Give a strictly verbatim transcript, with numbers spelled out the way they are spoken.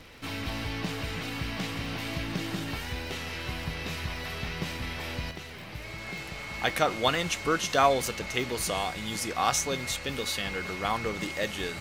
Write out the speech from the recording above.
I cut one inch birch dowels at the table saw and used the oscillating spindle sander to round over the edges